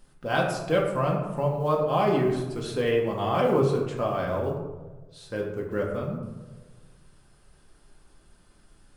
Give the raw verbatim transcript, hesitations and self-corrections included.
"That's different from what I used to say when I was a child," said the Gryphon.